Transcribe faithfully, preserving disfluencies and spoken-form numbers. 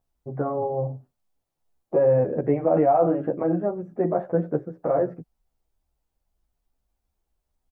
Então, é, é bem variado, mas eu já visitei bastante dessas praias.